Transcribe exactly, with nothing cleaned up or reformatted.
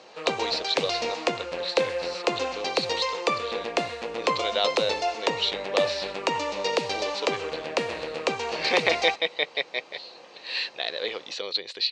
a bojí se přihlásit na furt, tak prostě samozřejmě to zkuste, protože když to nedáte, nejlepším vás v roce vyhodí. Ne, nevyhodí, samozřejmě jste